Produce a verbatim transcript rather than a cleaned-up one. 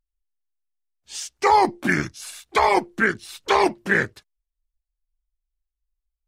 Stupid! Stupid! Stupid!